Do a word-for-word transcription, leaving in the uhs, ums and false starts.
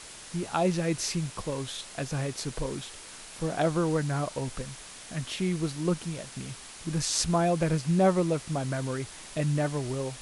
The eyes I had seen closed, as I had supposed, forever were now open, and she was looking at me with a smile that has never left my memory and never will.